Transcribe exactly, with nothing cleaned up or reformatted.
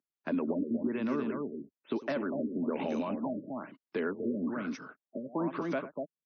and the one who get in early so everyone can go home on time. There's a Lone Ranger, offering professional